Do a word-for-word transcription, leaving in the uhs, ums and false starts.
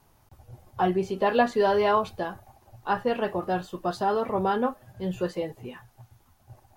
Al visitar la ciudad de Aosta, hace recordar su pasado romano en su esencia.